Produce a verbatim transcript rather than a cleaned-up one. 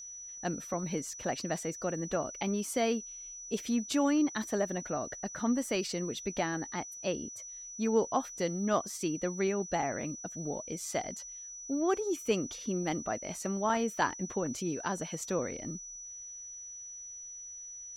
um, from his collection of essays, God in the Dock. And you say, if you join at eleven o'clock a conversation which began at eight, you will often not see the real bearing of what is said. What do you think he meant by this, and why is that important to you as a historian?